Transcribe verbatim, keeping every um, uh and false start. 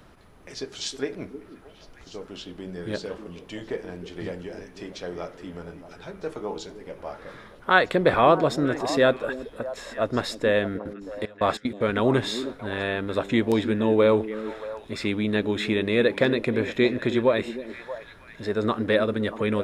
Is it frustrating? Because obviously being there yourself, yeah. when you do get an injury and, you, and it takes out that team in, and, and how difficult is it to get back in? Ah, it can be hard. Listen, to say I'd, I'd, I'd missed um, last week for an illness. Um, there's a few boys we know well. You see wee niggles here and there. It can, it can be frustrating because you want to. I say there's nothing better than when you're playing all